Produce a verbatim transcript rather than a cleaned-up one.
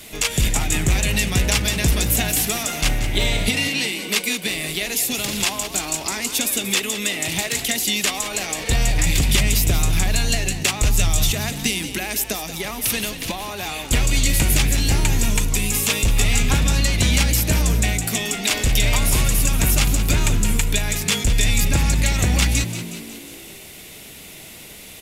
I've been riding in my diamond, that's my Tesla. Yeah, hit it lit, make it bend. Yeah, that's what I'm all about. I ain't trust a middleman, had to cash it all out. Gang style, had to let the dogs out. Strapped in, blast off, yeah, I'm finna ball out. Yeah, we used to talk a lot, whole thing, same thing. Had my lady iced out, that cold, no games. I always wanna talk about new bags, new things. Now I gotta work it.